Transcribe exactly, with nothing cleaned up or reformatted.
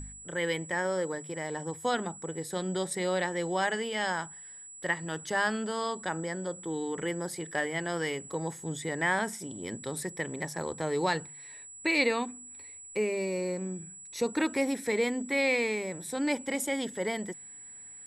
reventado de cualquiera de las dos formas, porque son doce horas de guardia, trasnochando, cambiando tu ritmo circadiano de cómo funcionás y entonces terminás agotado igual. Pero eh, yo creo que es diferente, son estreses diferentes.